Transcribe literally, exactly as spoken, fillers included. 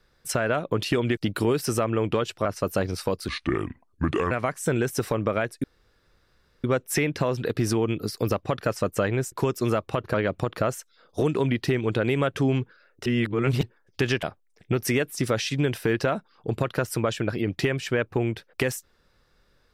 Insider und hier um dir die größte Sammlung Deutschsprachverzeichnis vorzustellen. Mit einer Erwachsenenliste von bereits über zehntausend Episoden ist unser Podcast-Verzeichnis, kurz unser Podcaster Podcast, rund um die Themen Unternehmertum, die Digital. Nutze jetzt die verschiedenen Filter, um Podcasts zum Beispiel nach ihrem Themenschwerpunkt, Gästen